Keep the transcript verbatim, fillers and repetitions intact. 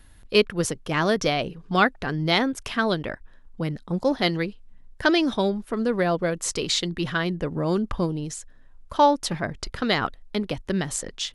It was a gala day marked on Nan's calendar when Uncle Henry, coming home from the railroad station behind the roan ponies, called to her to come out and get the message.